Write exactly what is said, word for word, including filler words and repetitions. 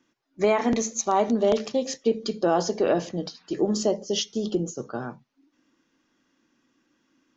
Während des Zweiten Weltkriegs blieb die Börse geöffnet, die Umsätze stiegen sogar.